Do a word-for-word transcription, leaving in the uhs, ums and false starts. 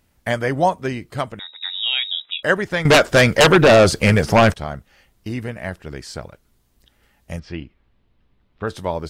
And they want the company, everything that thing ever does in its lifetime, even after they sell it. And see, first of all, this